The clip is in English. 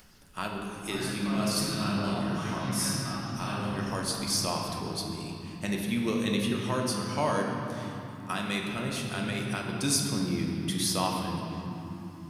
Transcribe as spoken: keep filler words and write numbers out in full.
I will, if you must, and I want your hearts. I want your hearts to be soft towards me. And if you will, and if your hearts are hard, I may punish, I may, I will discipline you to soften